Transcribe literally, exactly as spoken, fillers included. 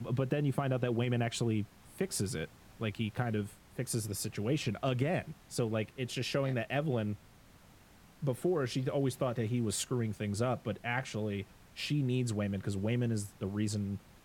but then you find out that Waymond actually fixes it. Like, he kind of fixes the situation again. So, like, it's just showing that Evelyn, before, she always thought that he was screwing things up, but actually she needs Waymond because Waymond is the reason